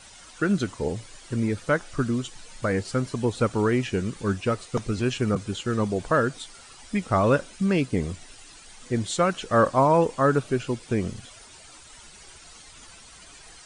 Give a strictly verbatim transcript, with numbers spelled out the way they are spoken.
Intrinsical, in the effect produced by a sensible separation or juxtaposition of discernible parts, we call it making. And such are all artificial things.